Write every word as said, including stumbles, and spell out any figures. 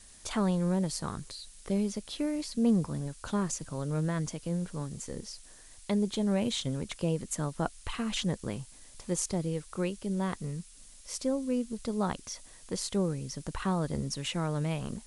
Italian Renaissance, there is a curious mingling of classical and romantic influences, and the generation which gave itself up passionately to the study of Greek and Latin still read with delight the stories of the paladins of Charlemagne,